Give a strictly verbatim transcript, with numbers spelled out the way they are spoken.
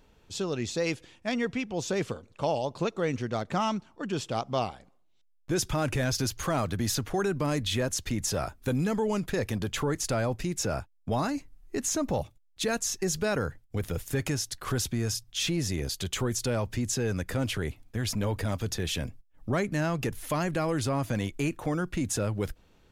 Facility safe and your people safer. Call click Grainger dot com or just stop by. This podcast is proud to be supported by Jets Pizza, the number one pick in Detroit-style pizza. Why? It's simple. Jets is better. With the thickest, crispiest, cheesiest Detroit-style pizza in the country, there's no competition. Right now, get five dollars off any eight-corner pizza with